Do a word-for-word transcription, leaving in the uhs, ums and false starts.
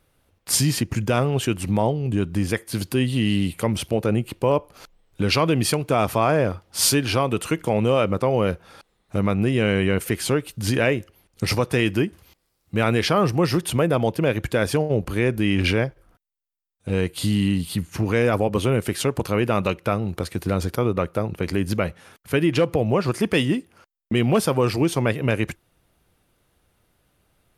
petit, c'est plus dense, il y a du monde, il y a des activités qui, comme spontanées qui pop. Le genre de mission que tu as à faire, c'est le genre de truc qu'on a, mettons, euh, un moment donné, il y, y a un fixeur qui te dit « Hey, je vais t'aider, mais en échange, moi, je veux que tu m'aides à monter ma réputation auprès des gens euh, qui, qui pourraient avoir besoin d'un fixeur pour travailler dans Dogtown, parce que tu es dans le secteur de Dogtown. » Fait que là, il dit « Ben, fais des jobs pour moi, je vais te les payer, mais moi, ça va jouer sur ma, ma réputation. »